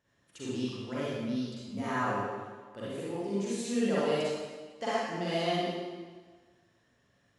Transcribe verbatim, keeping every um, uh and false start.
to eat red meat now, but if it will interest you to know it, that man